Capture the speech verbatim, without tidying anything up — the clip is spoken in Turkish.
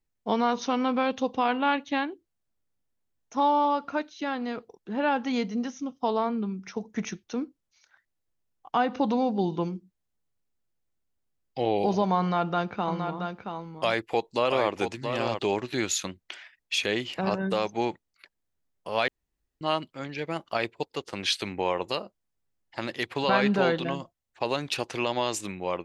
Ondan sonra böyle toparlarken ta kaç yani herhalde yedinci sınıf falandım. Çok küçüktüm. iPod'umu buldum. O O zamanlardan kalma. kalma. iPod'lar vardı değil mi ya? Doğru diyorsun. Şey hatta Evet. bu iPhone'dan önce ben iPod'la tanıştım bu arada. Hani Apple'a Ben ait de öyle. olduğunu falan hiç hatırlamazdım bu arada.